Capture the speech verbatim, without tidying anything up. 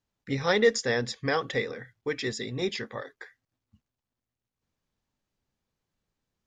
Behind it stands Mount Taylor, which is a nature park.